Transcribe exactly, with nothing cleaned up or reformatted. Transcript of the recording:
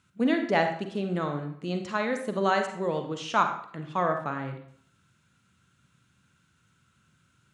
When her death became known, the entire civilized world was shocked and horrified.